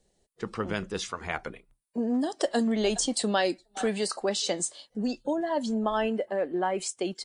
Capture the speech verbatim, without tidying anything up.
to prevent this from happening? Not unrelated to my previous questions, we all have in mind a life state